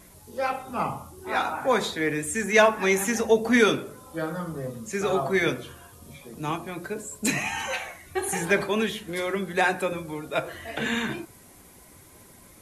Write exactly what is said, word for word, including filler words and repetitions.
Yapma. Ya boş verin. Siz yapmayın. Siz okuyun. Canım benim. Siz okuyun. Ne yapıyorsun kız? Sizle konuşmuyorum. Bülent Hanım burada.